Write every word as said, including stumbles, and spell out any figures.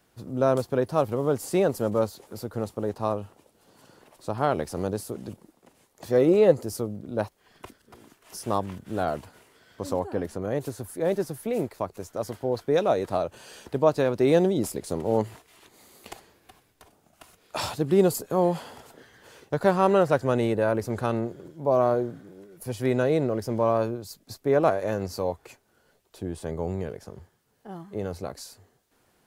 lära mig spela gitarr, för det var väldigt sent som jag började så kunna spela gitarr så här liksom. Men det är så, det, för jag är inte så lätt snabblärd på saker liksom. Jag är inte så, jag är inte så flink faktiskt, alltså på att spela gitarr. Det är bara att jag är väldigt envis liksom. Och det blir något, ja, jag kan hamna i en slags mani där jag liksom kan bara försvinna in och liksom bara spela en sak tusen gånger liksom. Ja. I någon slags